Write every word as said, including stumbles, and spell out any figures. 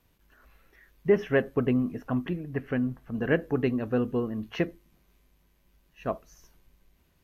This red pudding is completely different from the red pudding available in chip shops.